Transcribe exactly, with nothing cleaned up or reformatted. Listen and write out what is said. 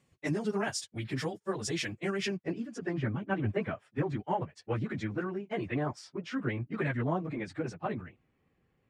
And they'll do the rest. Weed control, fertilization, aeration, and even some things you might not even think of. They'll do all of it, while you could do literally anything else. With TruGreen, you could have your lawn looking as good as a putting green.